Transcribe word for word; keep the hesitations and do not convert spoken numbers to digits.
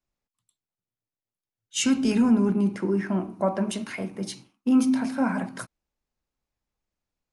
Шүд эргэн нүүрний төвийнхэн гудамжинд хаягдаж энд толгой харагдах.